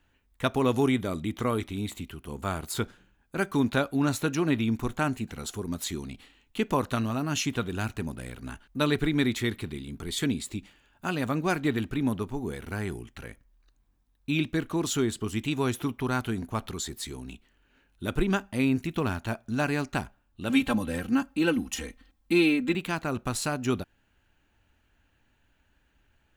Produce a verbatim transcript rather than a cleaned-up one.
capolavori dal Detroit Institute of Arts, racconta una stagione di importanti trasformazioni che portano alla nascita dell'arte moderna, dalle prime ricerche degli impressionisti alle avanguardie del primo dopoguerra e oltre. Il percorso espositivo è strutturato in quattro sezioni. La prima è intitolata La realtà, la vita moderna e la luce, e dedicata al passaggio da